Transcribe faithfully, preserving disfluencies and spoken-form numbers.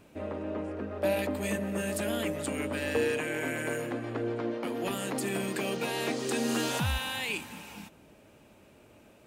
Back when the times were better, I want to go back tonight.